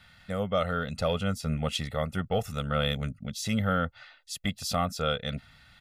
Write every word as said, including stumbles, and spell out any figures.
know about her intelligence and what she's gone through, both of them really, when, when seeing her speak to Sansa and